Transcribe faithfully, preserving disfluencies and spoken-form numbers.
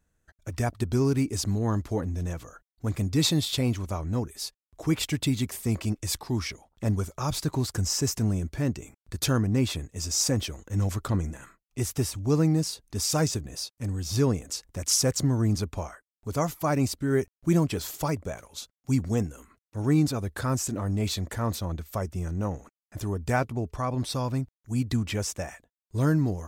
Adaptability is more important than ever. When conditions change without notice, quick strategic thinking is crucial. And with obstacles consistently impending, determination is essential in overcoming them. It's this willingness, decisiveness, and resilience that sets Marines apart. With our fighting spirit, we don't just fight battles, we win them. Marines are the constant our nation counts on to fight the unknown. And through adaptable problem solving, we do just that. Learn more